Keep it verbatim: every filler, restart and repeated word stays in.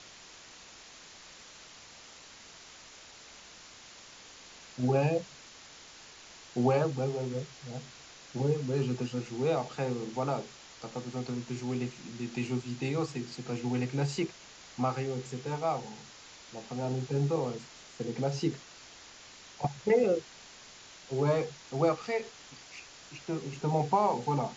Ouais, ouais, ouais, ouais, ouais, ouais. Ouais, ouais, j'ai déjà joué. Après, euh, voilà, t'as pas besoin de, de jouer les, les- des jeux vidéo, c'est, c'est pas jouer les classiques. Mario, et cetera. Bon, la première Nintendo, euh, c'est les classiques. Après, euh, ouais, ouais, après, je je te, je te mens pas, voilà.